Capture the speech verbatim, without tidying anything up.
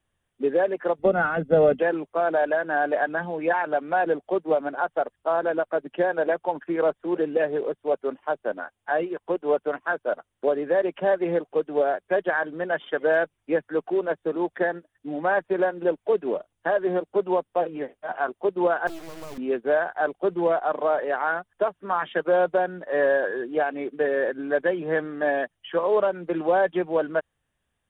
لذلك ربنا عز وجل قال لنا لأنه يعلم ما للقدوة من أثر، قال لقد كان لكم في رسول الله أسوة حسنة، أي قدوة حسنة. ولذلك هذه القدوة تجعل من الشباب يسلكون سلوكا مماثلا للقدوة. هذه القدوة الطيبة، القدوة المميزة، القدوة الرائعة تصنع شبابا يعني لديهم شعورا بالواجب والمسؤولية